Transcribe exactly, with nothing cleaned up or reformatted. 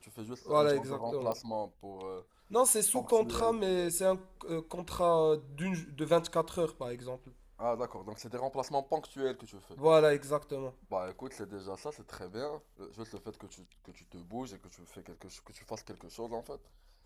Tu fais juste un Voilà, genre de exactement. remplacement pour euh, Non, c'est sous contrat, ponctuel. mais c'est un euh, contrat d'une, de vingt-quatre heures, par exemple. Ah d'accord, donc c'est des remplacements ponctuels que tu fais. Voilà, exactement. Bah écoute, c'est déjà ça, c'est très bien. Euh, Juste le fait que tu, que tu te bouges et que tu fais quelque chose, que tu fasses quelque chose en fait.